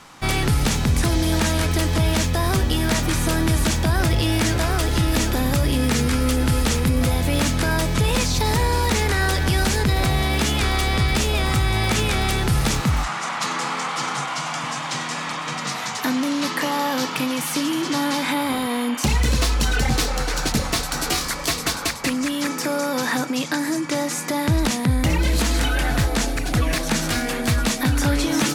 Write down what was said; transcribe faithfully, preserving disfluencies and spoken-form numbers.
Can you see my hands? Bring me in tour, help me understand.